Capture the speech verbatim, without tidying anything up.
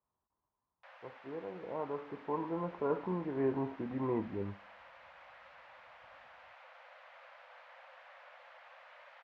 Das wäre ja das gefundene Fressen gewesen für die Medien.